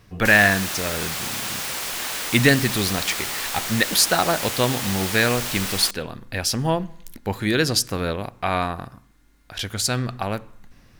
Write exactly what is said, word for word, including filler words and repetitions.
brand, identitu značky. A neustále o tom mluvil tímto stylem. A já jsem ho po chvíli zastavil a řekl jsem, ale